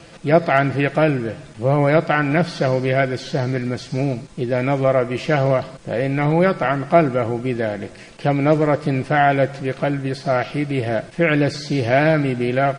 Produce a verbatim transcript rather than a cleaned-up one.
يطعن في قلبه، وهو يطعن نفسه بهذا السهم المسموم. إذا نظر بشهوة فإنه يطعن قلبه بذلك. كم نظرة فعلت بقلب صاحبها فعل السهام بلا